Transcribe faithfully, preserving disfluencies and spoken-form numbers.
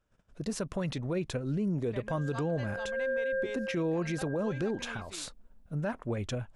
The disappointed waiter lingered upon the doormat. But the George is a well-built house, and that waiter